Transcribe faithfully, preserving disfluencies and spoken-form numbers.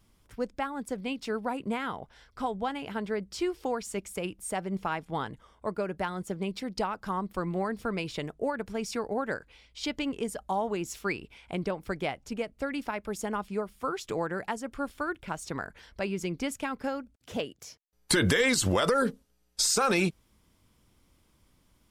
with Balance of Nature right now. Call one eight hundred two four six eight seven five one or go to balance of nature dot com for more information or to place your order. Shipping is always free. And don't forget to get thirty-five percent off your first order as a preferred customer by using discount code KATE. Today's weather? Sunny.